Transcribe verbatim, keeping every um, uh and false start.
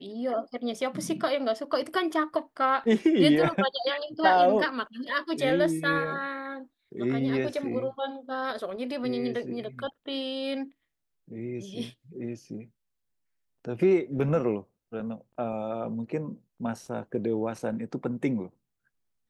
Iya, akhirnya siapa sih Kak yang nggak suka? Itu kan cakep Kak. Dia Iya, tuh banyak yang ikutin tahu. Kak, makanya aku Iya, jealousan. Makanya iya aku sih. cemburuan Kak. Soalnya dia banyak Iya nyedek sih. nyedeketin. Iya sih. Ih, Iya sih. Tapi bener loh, Reno. Eh, mungkin masa kedewasaan itu penting loh.